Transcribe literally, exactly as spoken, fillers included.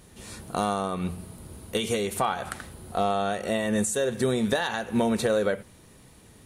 um, aka five. Uh, and instead of doing that momentarily by